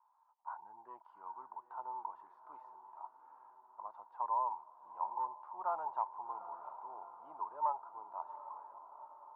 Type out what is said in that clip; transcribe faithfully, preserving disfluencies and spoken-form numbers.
봤는데 기억을 못하는 것일 수도 있습니다. 아마 저처럼 연건 투라는 작품을 몰라도 이 노래만큼은 다 아실 거예요.